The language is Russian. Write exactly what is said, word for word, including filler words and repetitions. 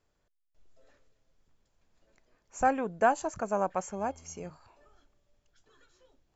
салют даша сказала посылать всех